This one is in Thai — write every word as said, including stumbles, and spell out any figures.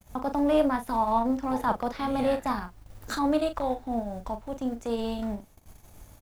เราก็ต้องรีบมาซ้อมโทรศัพท์ก็แทบไม่ได้จับเขาไม่ได้โกหกเขาพูดจริงๆ